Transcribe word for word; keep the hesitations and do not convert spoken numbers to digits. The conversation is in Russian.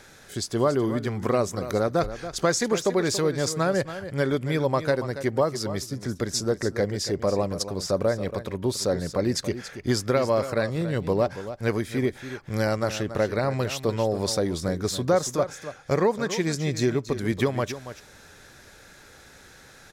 Фестивали увидим в разных городах. Спасибо, что были сегодня с нами. Людмила Макарина-Кебак, заместитель председателя комиссии парламентского собрания по труду, социальной политике и здравоохранению, была в эфире нашей программы «Что нового, союзное государство». Ровно через неделю подведем отчет.